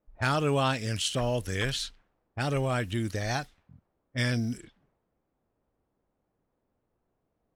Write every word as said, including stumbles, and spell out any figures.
how do I install this? How do I do that? And